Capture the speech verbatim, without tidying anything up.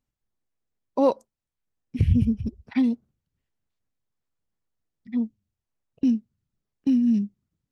お。はい。はい。うん。うんうん。